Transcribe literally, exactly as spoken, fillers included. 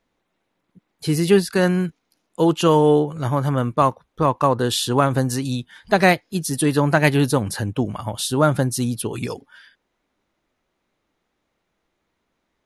其实就是跟欧洲然后他们报报告的十万分之一大概一直追踪，大概就是这种程度嘛，十万分之一左右。